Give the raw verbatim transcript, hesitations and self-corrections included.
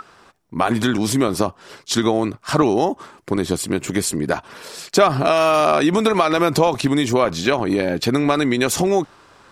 많이들 웃으면서 즐거운 하루 보내셨으면 좋겠습니다. 자, 아, 이분들 만나면 더 기분이 좋아지죠. 예, 재능 많은 미녀 성우